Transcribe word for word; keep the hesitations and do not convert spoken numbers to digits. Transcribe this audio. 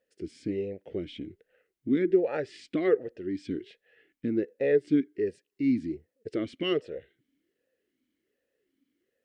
It's the same question. Where do I start with the research? And the answer is easy. It's our sponsor.